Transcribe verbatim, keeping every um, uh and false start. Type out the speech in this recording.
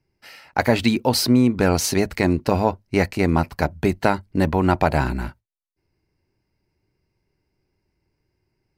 A každý osmý byl svědkem toho, jak je matka bita nebo napadána.